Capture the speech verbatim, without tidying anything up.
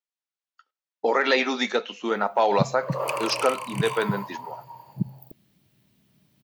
Horrela irudikatu zuen Apaolazak euskal independentismoa.